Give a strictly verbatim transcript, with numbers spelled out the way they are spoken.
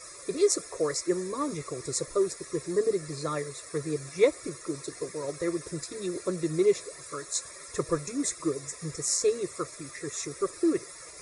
It is, of course, illogical to suppose that with limited desires for the objective goods of the world, there would continue undiminished efforts to produce goods and to save for future superfluity.